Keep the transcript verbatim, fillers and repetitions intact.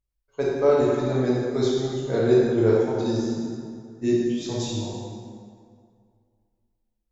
Ne traite pas les phénomènes cosmiques à l'aide de la fantaisie et du sentiment.